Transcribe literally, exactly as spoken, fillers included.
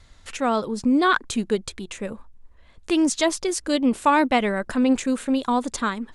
After all, it was not too good to be true. Things just as good and far better are coming true for me all the time.